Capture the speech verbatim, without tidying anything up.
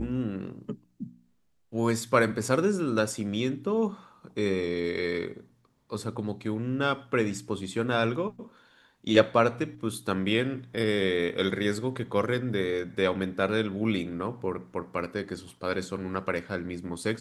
Mm, pues para empezar desde el nacimiento, eh, o sea, como que una predisposición a algo y aparte, pues también eh, el riesgo que corren de, de aumentar el bullying, ¿no? Por, por parte de que sus padres son una pareja del mismo sexo.